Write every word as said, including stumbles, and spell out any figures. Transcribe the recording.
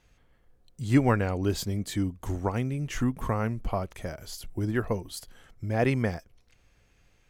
You are now listening to Grinding True Crime Podcast with your host, Matty Matt.